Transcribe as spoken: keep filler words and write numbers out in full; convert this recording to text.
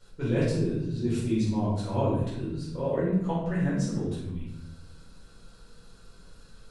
The letters, if these marks are letters, are incomprehensible to me.